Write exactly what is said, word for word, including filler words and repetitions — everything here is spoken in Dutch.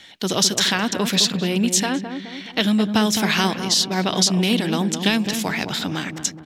Dat als het gaat over Srebrenica, er een bepaald verhaal is waar we als Nederland ruimte voor hebben gemaakt.